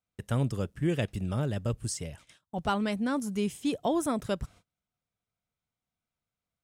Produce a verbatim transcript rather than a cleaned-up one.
étendre plus rapidement la bas poussière. On parle maintenant du défi Ose entreprendre.